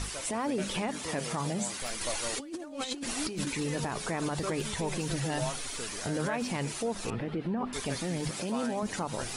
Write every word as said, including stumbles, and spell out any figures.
Sally kept her promise. Even if she did dream about Grandmother Great talking to her, and the right-hand forefinger did not get her into any more trouble.